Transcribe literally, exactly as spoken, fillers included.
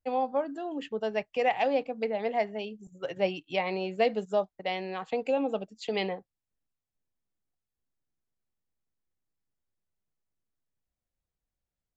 ماما برضو مش متذكرة قوي هي كانت بتعملها زي زي يعني زي بالظبط، لان عشان كده ما ظبطتش منها.